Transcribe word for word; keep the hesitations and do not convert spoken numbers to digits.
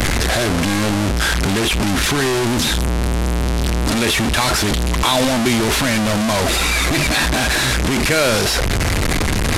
have them, let's be friends, unless you toxic, I don't want to be your friend no more. Because